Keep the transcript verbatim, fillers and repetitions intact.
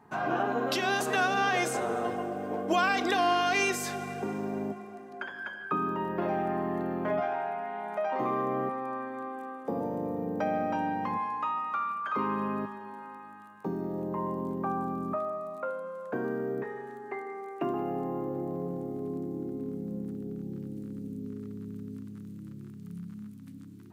Just noise, white noise.